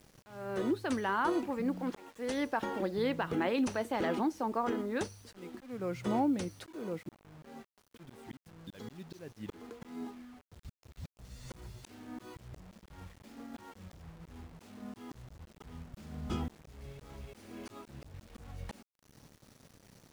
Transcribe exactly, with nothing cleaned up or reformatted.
Euh, nous sommes là, vous pouvez nous contacter par courrier, par mail ou passer à l'agence, c'est encore le mieux. Ce n'est que le logement, mais tout le logement. Tout de suite, la minute de la D I L.